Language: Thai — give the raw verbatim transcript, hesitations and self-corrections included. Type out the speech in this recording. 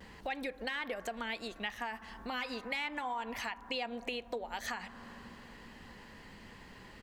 วันหยุดหน้าเดี๋ยวจะมาอีกนะคะมาอีกแน่นอนค่ะเตรียมตีตั๋วค่ะ